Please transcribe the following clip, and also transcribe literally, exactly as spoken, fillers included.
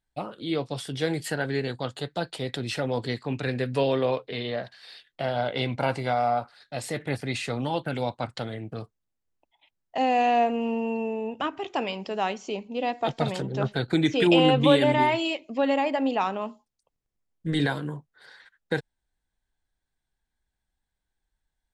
Ah, io posso già iniziare a vedere qualche pacchetto, diciamo che comprende volo e, eh, e in pratica eh, se preferisce un hotel o appartamento. Ehm, appartamento, dai, sì, direi Appartamento, appartamento. ok, quindi Sì, più un e B and B. volerei, volerei da Milano. Milano.